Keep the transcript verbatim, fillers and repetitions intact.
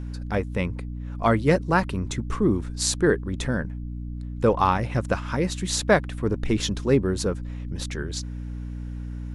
I think, are yet lacking to prove spirit return, though I have the highest respect for the patient labors of Misters